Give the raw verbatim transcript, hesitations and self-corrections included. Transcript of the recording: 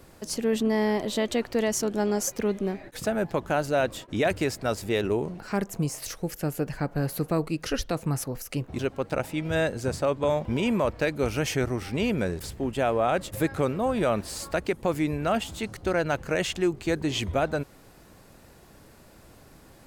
Różne rzeczy, które są dla nas trudne. Chcemy pokazać, jak jest nas wielu. Harcmistrz Chówca Z H P Suwałki Krzysztof Masłowski. I że potrafimy ze sobą, mimo tego, że się różnimy, współdziałać, wykonując takie powinności, które nakreślił kiedyś Baden.